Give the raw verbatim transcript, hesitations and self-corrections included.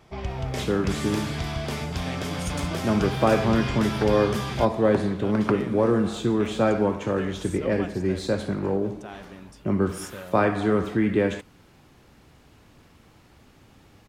Services. Number five hundred twenty-four, authorizing delinquent water and sewer sidewalk charges to be added to the assessment roll. Number five oh three dash